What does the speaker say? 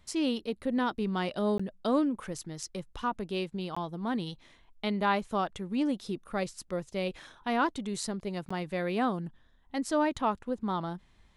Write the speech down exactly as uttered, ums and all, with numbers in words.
See, it could not be my own, own Christmas if Papa gave me all the money, and I thought to really keep Christ's birthday I ought to do something of my very own, and so I talked with Mamma.